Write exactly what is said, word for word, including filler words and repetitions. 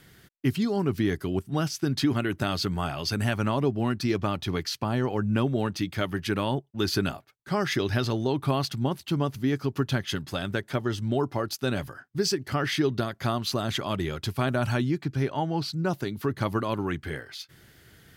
If you own a vehicle with less than two hundred thousand miles and have an auto warranty about to expire or no warranty coverage at all, listen up. CarShield has a low-cost month-to-month vehicle protection plan that covers more parts than ever. Visit carshield.com slash audio to find out how you could pay almost nothing for covered auto repairs.